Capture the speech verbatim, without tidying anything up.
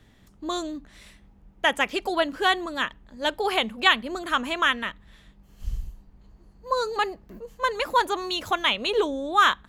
มึงแต่จากที่กูเป็นเพื่อนมึงอะแล้วกูเห็นทุกอย่างที่มึงทำให้มันอะมึงมันมันไม่ควรจะมีคนไหนไม่รู้อะ